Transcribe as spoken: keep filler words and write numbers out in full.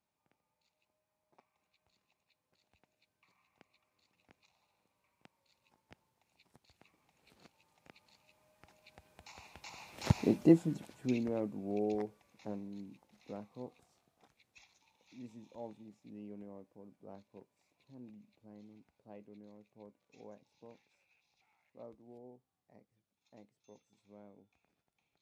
The difference between World War and Black Ops. This is obviously on the iPod. Black Ops can be played, played on the iPod or Xbox. World War, X, Xbox as well.